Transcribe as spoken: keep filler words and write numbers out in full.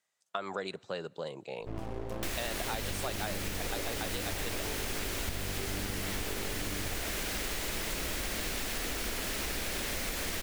I'm ready to play the blame game. And I just like, I, I, I, I, I did, I did that.